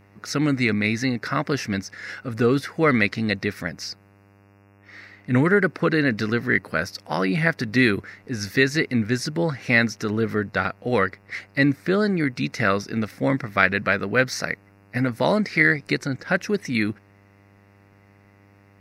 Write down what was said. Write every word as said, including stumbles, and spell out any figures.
some of the amazing accomplishments of those who are making a difference. In order to put in a delivery request, all you have to do is visit invisible hands delivered dot org and fill in your details in the form provided by the website, and a volunteer gets in touch with you